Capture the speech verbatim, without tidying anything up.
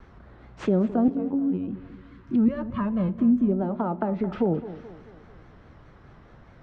请三千公里，纽约台美经济文化办事处。